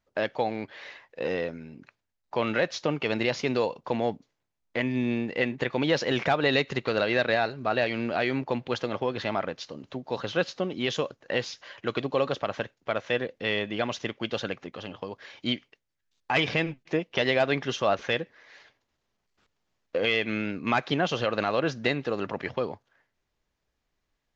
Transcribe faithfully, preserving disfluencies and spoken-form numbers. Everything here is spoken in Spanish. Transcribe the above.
eh, con, eh, con Redstone, que vendría siendo como, en- entre comillas, el cable eléctrico de la vida real, ¿vale? Hay un, hay un compuesto en el juego que se llama Redstone. Tú coges Redstone y eso es lo que tú colocas para hacer, para hacer eh, digamos, circuitos eléctricos en el juego. Y hay gente que ha llegado incluso a hacer em, máquinas, o sea, ordenadores dentro del propio juego.